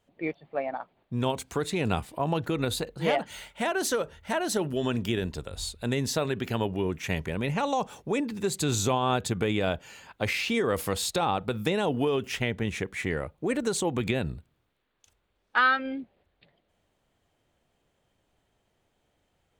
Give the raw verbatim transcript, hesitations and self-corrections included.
beautifully enough. Not pretty enough. Oh my goodness! How, yeah. how does a how does a woman get into this and then suddenly become a world champion? I mean, how long? When did this desire to be a a shearer for a start, but then a world championship shearer? Where did this all begin? Um,